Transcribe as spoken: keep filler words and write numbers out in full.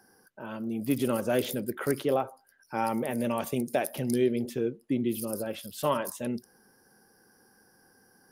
um, the indigenisation of the curricula, um, and then I think that can move into the indigenisation of science. And